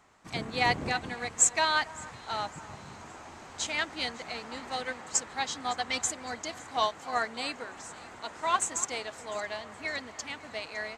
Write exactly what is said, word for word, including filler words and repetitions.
And yet Governor Rick Scott uh, championed a new voter suppression law that makes it more difficult for our neighbors across the state of Florida and here in the Tampa Bay area